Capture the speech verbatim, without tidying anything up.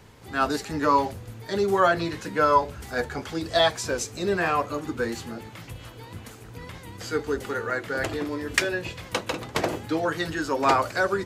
Now this can go anywhere I need it to go. I have complete access in and out of the basement. Simply put it right back in when you're finished. Door hinges allow everything.